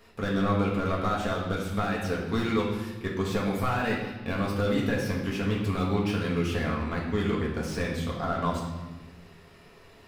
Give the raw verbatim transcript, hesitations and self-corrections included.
Premio Nobel per la pace Albert Schweitzer, quello che possiamo fare nella nostra vita è semplicemente una goccia nell'oceano, ma è quello che dà senso alla nostra